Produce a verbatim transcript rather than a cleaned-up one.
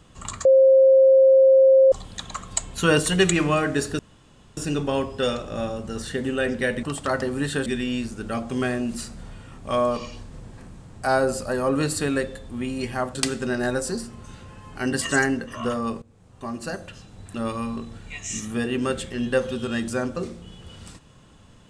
So yesterday we were discussing about uh, uh, the schedule line category. To start every categories, the documents. Uh, as I always say, like we have to with an analysis, understand the concept, uh, yes. very much in depth with an example.